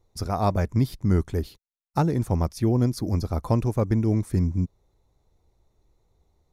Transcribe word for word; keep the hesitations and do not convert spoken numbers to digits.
unserer Arbeit nicht möglich. Alle Informationen zu unserer Kontoverbindung finden